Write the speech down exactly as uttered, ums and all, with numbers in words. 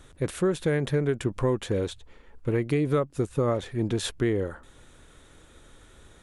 At first I intended to protest, but I gave up the thought in despair.